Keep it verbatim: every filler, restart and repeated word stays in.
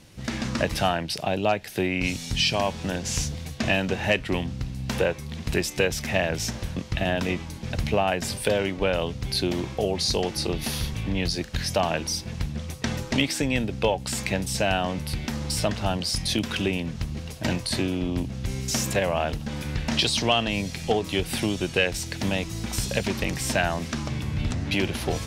At times, I like the sharpness and the headroom that this desk has, and it applies very well to all sorts of music styles. Mixing in the box can sound sometimes too clean and too sterile. Just running audio through the desk makes everything sound beautiful.